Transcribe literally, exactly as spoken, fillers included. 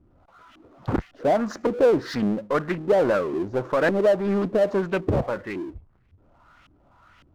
Transportation or the gallows for anybody who touches the property.